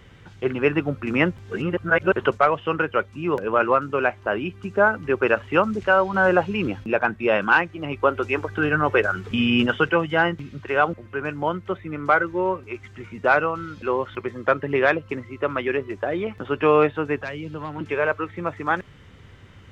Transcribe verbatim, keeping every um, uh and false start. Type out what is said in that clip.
el nivel de cumplimiento. Estos pagos son retroactivos, evaluando la estadística de operación de cada una de las líneas, la cantidad de máquinas y cuánto tiempo estuvieron operando. Y nosotros ya entregamos un primer monto, sin embargo, explicitaron los representantes legales que necesitan mayores detalles. Nosotros esos detalles los vamos a entregar la próxima semana.